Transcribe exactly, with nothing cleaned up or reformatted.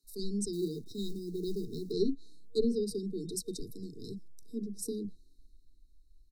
friends or your partner, whatever it may be, it is also important to switch off in that way. one hundred percent.